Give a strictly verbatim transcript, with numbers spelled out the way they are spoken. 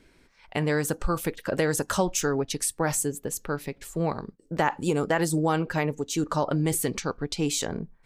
And there is a perfect, there is a culture which expresses this perfect form. That, you know, that is one kind of what you would call a misinterpretation